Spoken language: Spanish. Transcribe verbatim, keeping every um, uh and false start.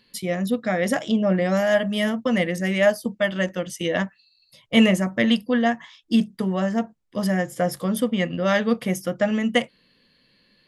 retorcida en su cabeza y no le va a dar miedo poner esa idea súper retorcida en esa película y tú vas a, o sea, estás consumiendo algo que es totalmente